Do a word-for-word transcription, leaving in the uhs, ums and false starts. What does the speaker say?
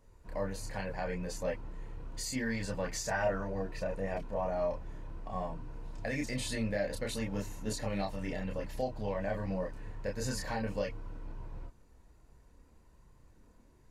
artists kind of having this like series of like sadder works that they have brought out. Um, I think it's interesting that, especially with this coming off of the end of like Folklore and Evermore, that this is kind of like